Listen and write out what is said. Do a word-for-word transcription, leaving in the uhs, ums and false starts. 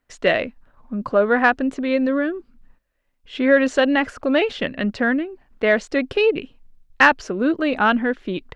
day, when Clover happened to be in the room, she heard a sudden exclamation, and turning, there stood Katy, absolutely on her feet.